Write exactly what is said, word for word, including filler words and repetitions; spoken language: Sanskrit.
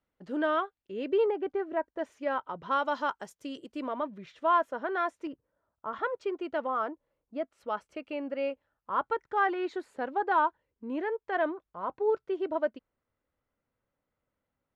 अधुना ए बी नेगेटिव् रक्तस्य अभावः अस्ति इति मम विश्वासः नास्ति। अहं चिन्तितवान् यत् स्वास्थ्यकेन्द्रे आपत्कालेषु सर्वदा निरन्तरम् आपूर्तिः भवति।